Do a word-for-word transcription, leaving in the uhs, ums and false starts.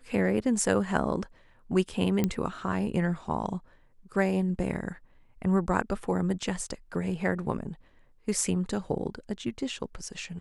Carried and so held, we came into a high inner hall, gray and bare, and were brought before a majestic gray-haired woman who seemed to hold a judicial position.